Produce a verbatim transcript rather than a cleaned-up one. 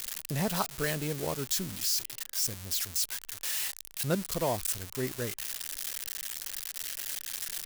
and had hot brandy and water too, you see," said Mister Inspector, and then cut off at a great rate.